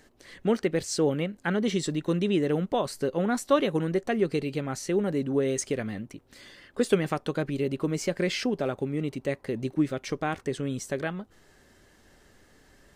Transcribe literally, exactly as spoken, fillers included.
Molte persone hanno deciso di condividere un post o una storia con un dettaglio che richiamasse uno dei due schieramenti. Questo mi ha fatto capire di come sia cresciuta la community tech di cui faccio parte su Instagram